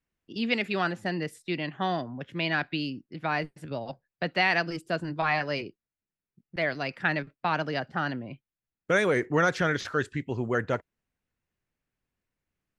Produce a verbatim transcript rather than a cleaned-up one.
even if you want to send this student home, which may not be advisable, but that at least doesn't violate their like kind of bodily autonomy. But anyway, we're not trying to discourage people who wear duct